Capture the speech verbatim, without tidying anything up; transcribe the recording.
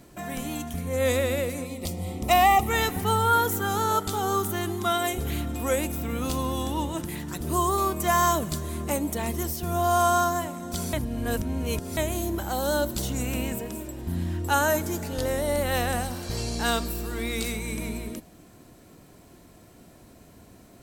Every force opposing my breakthrough, I pull down and I destroy. In the name of Jesus, I declare I'm free.